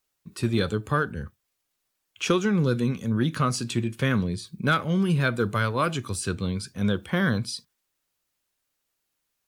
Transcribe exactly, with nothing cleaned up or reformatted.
to the other partner. Children living in reconstituted families not only have their biological siblings and their parents,